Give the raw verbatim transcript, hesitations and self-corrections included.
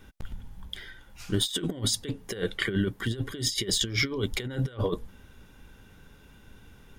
Le second spectacle le plus apprécié à ce jour est Canada Rock.